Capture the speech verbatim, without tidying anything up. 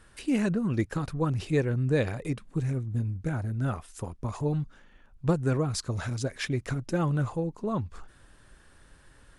If he had only cut one here and there, it would have been bad enough for Pahom, but the rascal has actually cut down a whole clump.